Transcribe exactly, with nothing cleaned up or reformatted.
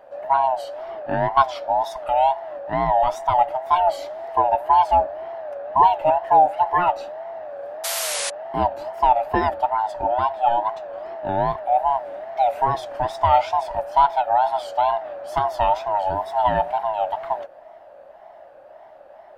Please, which was good, less delicate things from the freezer. We can improve your bread. At thirty-five degrees unlike yogurt, or over defrost crustaceans at thirty degrees of steam, sensation results without giving you the cut.